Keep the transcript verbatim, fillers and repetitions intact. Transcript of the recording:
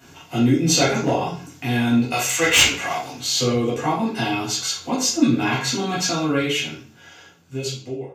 a Newton's second law, and a friction problem. So the problem asks, what's the maximum acceleration this board